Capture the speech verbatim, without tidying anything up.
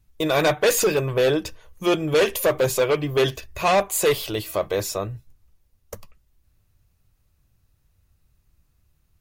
In einer besseren Welt würden Weltverbesserer die Welt tatsächlich verbessern.